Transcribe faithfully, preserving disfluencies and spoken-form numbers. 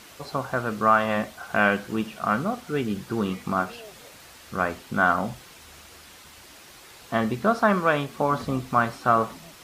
Also have a Briar Heart, which are not really doing much right now. And because I'm reinforcing myself